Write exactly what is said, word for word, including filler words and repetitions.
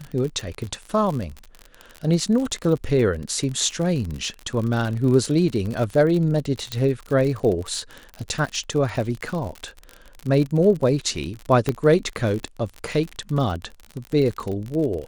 who had taken to farming, and his nautical appearance seemed strange to a man who was leading a very meditative grey horse attached to a heavy cart, made more weighty by the greatcoat of caked mud the vehicle wore.